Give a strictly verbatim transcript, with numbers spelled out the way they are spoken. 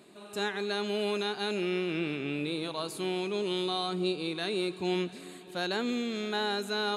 تعلمون أني رسول الله إليكم فلما زاغوا